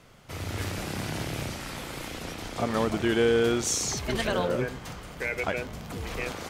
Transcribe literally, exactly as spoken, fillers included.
I don't know where the dude is. In the middle. Grab it, grab it, Ben, if you can.